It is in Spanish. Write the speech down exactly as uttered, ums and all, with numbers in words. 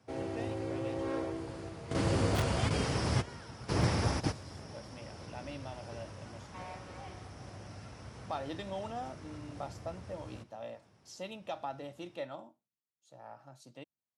Pues mira, la misma nos hacemos. Vale, yo tengo una bastante movidita. A ver, ser incapaz de decir que no. O sea, si te